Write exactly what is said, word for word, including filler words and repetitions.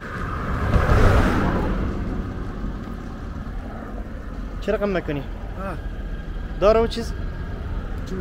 چرا قم میکنی؟ داره و چیز؟